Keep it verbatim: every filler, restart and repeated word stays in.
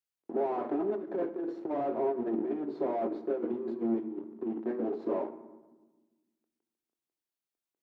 block. And I'm going to cut this slot on the bandsaw instead of using the, the angle saw.